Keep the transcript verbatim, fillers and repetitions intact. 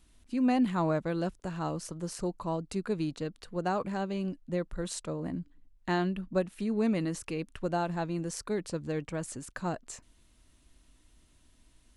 Few men, however, left the house of the so-called Duke of Egypt without having their purse stolen, and but few women escaped without having the skirts of their dresses cut.